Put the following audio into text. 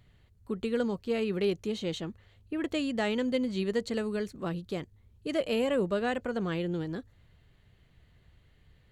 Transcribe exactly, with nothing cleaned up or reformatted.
കുട്ടികളുമൊക്കെയായി ഇവിടെ എത്തിയ ശേഷം ഇവിടുത്തെ ഈ ദൈനംദിന ജീവിത ചെലവുകൾ വഹിക്കാൻ ഇത് ഏറെ ഉപകാരപ്രദമായിരുന്നുവെന്ന്